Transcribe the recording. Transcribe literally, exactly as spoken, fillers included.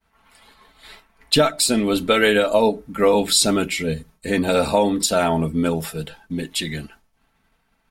Jackson was buried at Oak Grove Cemetery in her hometown of Milford, Michigan.